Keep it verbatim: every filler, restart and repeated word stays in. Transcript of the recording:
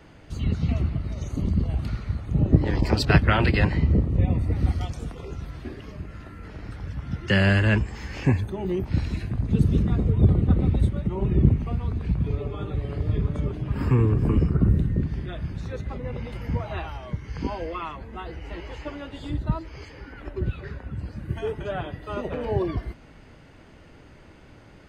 Here he comes back around again. Dead end. It's just coming underneath me right there. Oh wow, that is insane. Just coming under you, Sam? Good there, perfect.